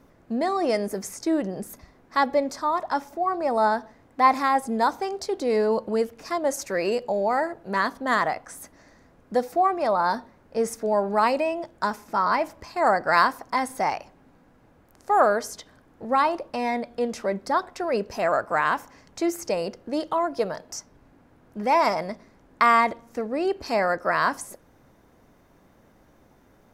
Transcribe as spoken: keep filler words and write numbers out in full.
Millions of students have been taught a formula that has nothing to do with chemistry or mathematics. The formula is for writing a five-paragraph essay. First, write an introductory paragraph to state the argument. Then, add three paragraphs